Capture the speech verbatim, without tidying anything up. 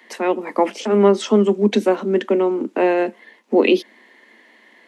zwei Euro verkauft. Ich habe immer schon so gute Sachen mitgenommen, äh, wo ich